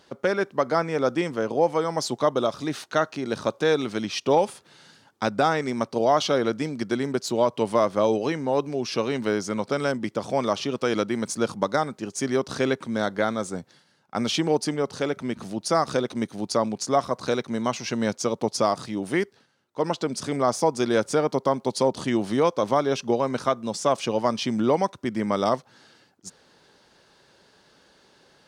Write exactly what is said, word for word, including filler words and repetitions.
מטפלת בגן ילדים, ורוב היום עסוקה בלהחליף קקי, לחתל ולשטוף, עדיין אם את רואה שהילדים גדלים בצורה טובה, וההורים מאוד מאושרים, וזה נותן להם ביטחון להשאיר את הילדים אצלך בגן, תרצי להיות חלק מהגן הזה. אנשים רוצים להיות חלק מקבוצה, חלק מקבוצה מוצלחת, חלק ממשהו שמייצר תוצאה חיובית. כל מה שאתם צריכים לעשות זה לייצר את אותן תוצאות חיוביות, אבל יש גורם אחד נוסף שרוב האנשים לא מקפידים עליו,